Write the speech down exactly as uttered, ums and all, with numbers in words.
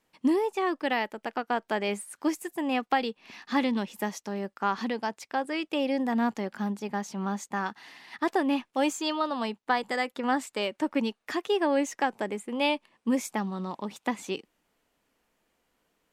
脱いじゃうくらい暖かかったです。少しずつねやっぱり春の日差しというか春が近づいているんだなという感じがしました。あとね美味しいものもいっぱいいただきまして、特に牡蠣が美味しかったですね。蒸したもの、おひたし、